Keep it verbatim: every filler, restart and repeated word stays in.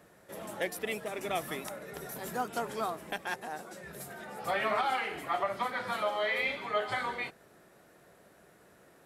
Extreme car graphic. El doctor Claw. Señor Javi, la persona sa lo vehículo, echalo mi...